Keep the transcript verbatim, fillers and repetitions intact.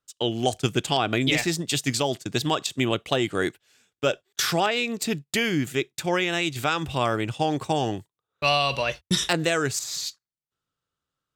a lot of the time. I mean, yeah. this isn't just Exalted. This might just be my playgroup. But trying to do Victorian Age Vampire in Hong Kong. Oh, boy. And there are